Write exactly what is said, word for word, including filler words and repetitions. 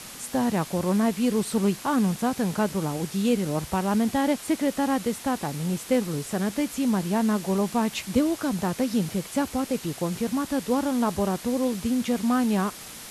Starea coronavirusului, a anunțat în cadrul audierilor parlamentare secretara de stat a Ministerului Sănătății, Mariana Golovaci. Deocamdată, infecția poate fi confirmată doar în laboratorul din Germania.